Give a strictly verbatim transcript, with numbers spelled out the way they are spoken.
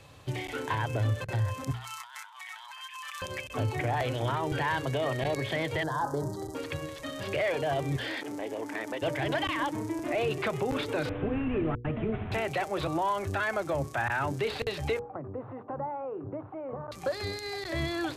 I've been uh, trying a long time ago, and ever since then I've been scared of them. Big old train, big old train, look out! Hey, Caboose, the sweetie, like you said, that was a long time ago, pal. This is different. This is today. This is... Boo!